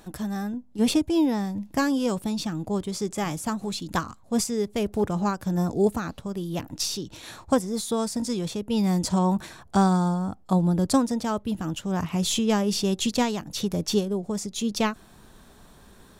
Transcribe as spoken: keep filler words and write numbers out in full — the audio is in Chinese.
可能有些病人刚刚也有分享过，就是在上呼吸道或是肺部的话，可能无法脱离氧气，或者是说甚至有些病人从呃我们的重症加护病房出来，还需要一些居家氧气的介入，或是居家